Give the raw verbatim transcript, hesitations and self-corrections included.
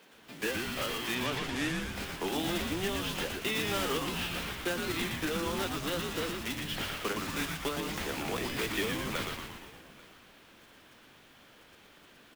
Беда ты в ответ улыбнешься и нарочно, как ребенок засопишь. Просыпайся, мой котенок.